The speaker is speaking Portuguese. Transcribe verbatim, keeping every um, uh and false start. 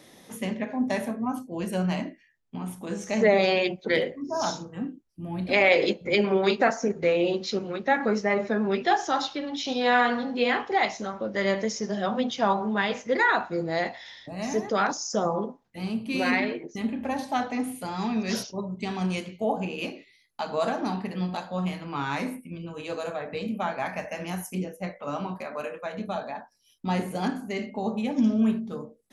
Sempre acontece algumas coisas, né? Umas coisas que a gente tem que ter Sempre. cuidado, né? Muito É, e tem muito acidente, muita coisa. Daí foi muita sorte que não tinha ninguém atrás, senão poderia ter sido realmente algo mais grave, né? é, Situação. tem que Mas sempre prestar atenção. E meu esposo tinha mania de correr. Agora não, que ele não está correndo mais, diminuiu, agora vai bem devagar, que até minhas filhas reclamam que agora ele vai devagar. Mas antes ele corria muito.